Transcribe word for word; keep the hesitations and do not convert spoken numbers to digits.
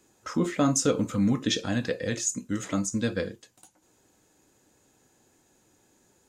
Kurpflanze und vermutlich eine der ältesten Ölpflanzen der Welt.